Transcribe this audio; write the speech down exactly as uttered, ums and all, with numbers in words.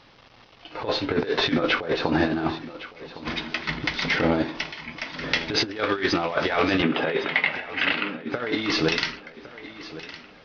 Possibly a bit too much weight on here now. Let's try. This is the other reason I like the aluminium tape. Very easily.